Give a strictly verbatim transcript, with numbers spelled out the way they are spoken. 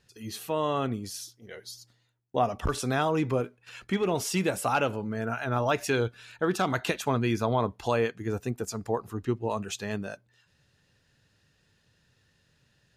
he's fun. He's, you know, he's a lot of personality, but people don't see that side of him, man. And I like to, every time I catch one of these, I want to play it because I think that's important for people to understand that.